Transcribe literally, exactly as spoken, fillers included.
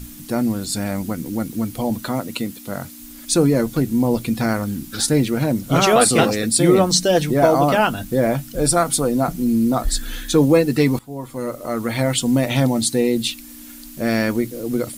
done was uh, when when when Paul McCartney came to Perth. So yeah, we played Mull of Kintyre on the stage with him. Absolutely insane. You were on stage with yeah, Paul McCartney? Yeah, it's absolutely not nuts. So we went the day before for a rehearsal, met him on stage. Uh, we we got